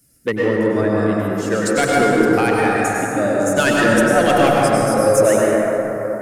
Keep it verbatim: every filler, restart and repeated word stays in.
been going through my mind for sure, especially with this podcast, because it's not just, oh, I'm talking so it's like,